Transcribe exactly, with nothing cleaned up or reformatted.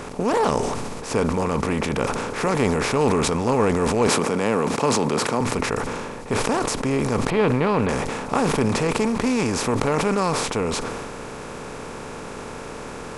"Well," said Monna Brigida, shrugging her shoulders and lowering her voice with an air of puzzled discomfiture, "if that's being a Piagnone, I've been taking peas for Paternosters."